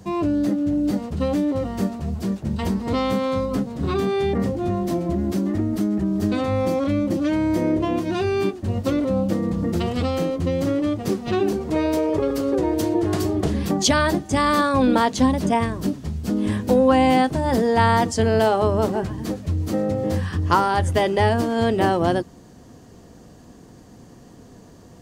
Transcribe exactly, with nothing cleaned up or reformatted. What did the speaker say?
Chinatown, my Chinatown, where the lights are low, hearts that know no other